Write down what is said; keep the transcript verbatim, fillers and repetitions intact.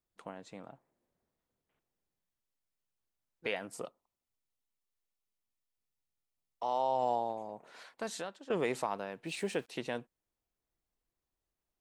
突然醒了。帘子。哦，但实际上这是违法的，必须是提前